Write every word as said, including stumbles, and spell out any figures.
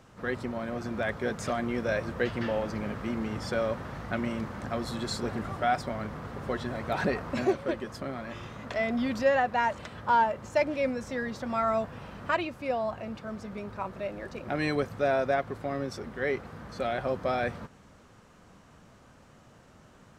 Breaking ball, and it wasn't that good, so I knew that his breaking ball wasn't going to beat me. So, I mean, I was just looking for fastball, and fortunately I got it, and I put a good swing on it. And you did at that uh, second game of the series tomorrow. How do you feel in terms of being confident in your team? I mean, with uh, that performance, great. So I hope I